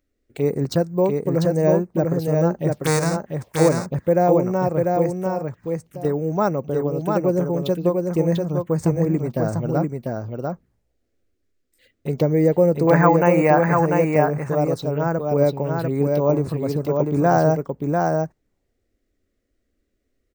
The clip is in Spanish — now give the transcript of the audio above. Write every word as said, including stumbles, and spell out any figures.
que el chatbot que por lo general, por lo general la persona espera, bueno, espera, bueno, una, espera respuesta una respuesta de un humano, pero cuando humano, tú te encuentras con un chatbot tienes respuestas muy limitadas, ¿verdad? Muy limitadas, ¿verdad? En cambio, ya cuando tú ves a una I A, ves a una I A, puede razonar, puede conseguir toda la información recopilada, recopilada